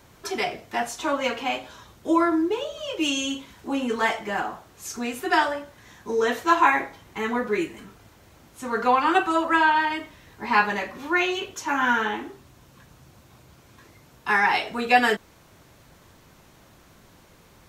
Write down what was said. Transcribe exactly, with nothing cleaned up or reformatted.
today. That's totally okay. Or maybe when you let go, squeeze the belly, lift the heart, and we're breathing. So we're going on a boat ride. We're having a great time. All right, we're gonna